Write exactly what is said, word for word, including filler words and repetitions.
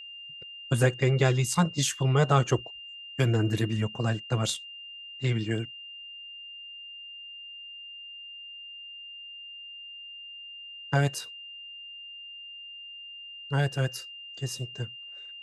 Özellikle engelliysen iş bulmaya daha çok yönlendirebiliyor, kolaylık da var diyebiliyorum. Evet, evet, evet. Kesinlikle.